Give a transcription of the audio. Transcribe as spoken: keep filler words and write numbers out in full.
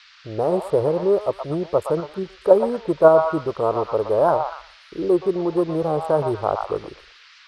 मैं शहर में अपनी पसंद की कई किताब की दुकानों पर गया, लेकिन मुझे निराशा ही हाथ लगी।